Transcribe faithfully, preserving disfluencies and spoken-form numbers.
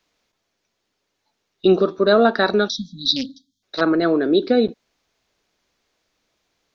Incorporeu la carn al sofregit, remeneu una mica i